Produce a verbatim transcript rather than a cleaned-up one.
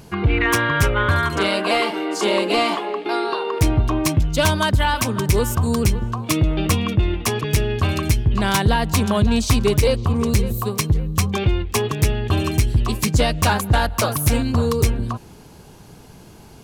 Shege, shege. Choma travel go school. Na lachi money she dey take cruise. So. If you check her status single.